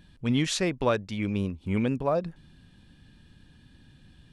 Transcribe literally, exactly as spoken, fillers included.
When you say blood, do you mean human blood?